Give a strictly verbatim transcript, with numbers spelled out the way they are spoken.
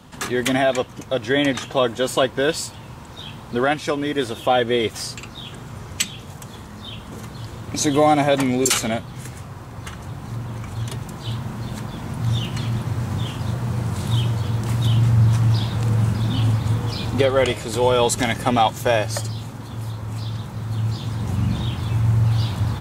you're going to have a, a drainage plug just like this. The wrench you'll need is a five eighths. So go on ahead and loosen it. Get ready because oil is going to come out fast.